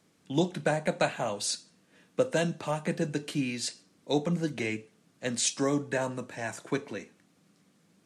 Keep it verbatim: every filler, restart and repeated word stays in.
looked back at the house, but then pocketed the keys, opened the gate, and strode down the path quickly.